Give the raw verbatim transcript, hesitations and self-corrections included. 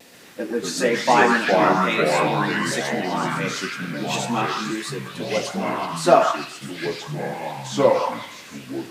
let's say five quad pace or six quad pace, it's just not conducive to what's going on. So, so